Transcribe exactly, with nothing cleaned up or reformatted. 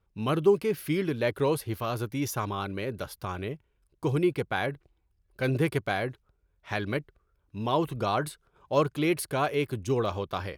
مردوں کے field lacrosse حفاظتی سامان میں دستانے، کہنی کے پیڈ، کندھے کے پیڈ، ہیلمٹ، ماؤتھ گارڈز اور کلیٹس کا ایک جوڑا ہوتا ہے۔